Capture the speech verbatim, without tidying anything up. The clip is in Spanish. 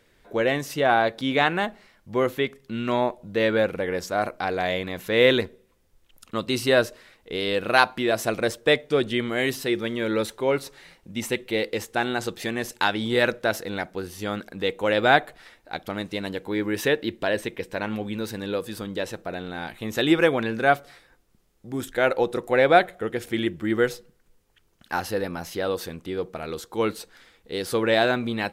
Coherencia aquí gana. Burfict no debe regresar a la N F L. Noticias eh, rápidas al respecto. Jim Irsay, dueño de los Colts, dice que están las opciones abiertas en la posición de quarterback. Actualmente tienen a Jacoby Brissett y parece que estarán moviéndose en el offseason, ya sea para en la agencia libre o en el draft, buscar otro quarterback. Creo que Philip Rivers hace demasiado sentido para los Colts. Eh, sobre Adam Vinatieri,